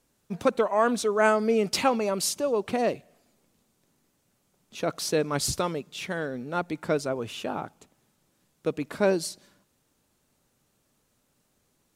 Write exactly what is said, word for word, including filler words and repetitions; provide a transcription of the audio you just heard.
and put their arms around me and tell me I'm still okay. Chuck said my stomach churned, not because I was shocked, but because